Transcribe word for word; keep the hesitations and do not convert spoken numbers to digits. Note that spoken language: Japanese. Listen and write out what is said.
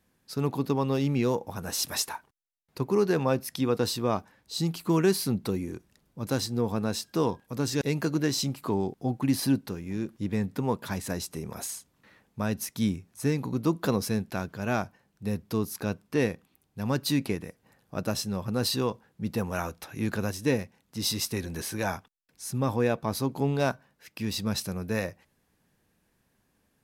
その言葉の意味をお話ししました。ところで毎月私は新機構レッスンという私のお話と私が遠隔で新機構をお送りするというイベントも開催しています。毎月全国どっかのセンターからネットを使って生中継で私のお話を見てもらうという形で実施しているんですが、スマホやパソコンが普及しましたので